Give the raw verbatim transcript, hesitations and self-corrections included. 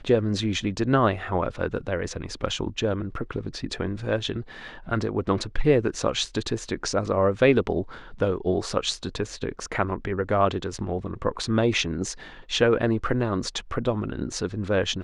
Germans usually deny, however, that there is any special German proclivity to inversion, and it would not appear that such statistics as are available, though all such statistics cannot be regarded as more than approximations, show any pronounced predominance of inversion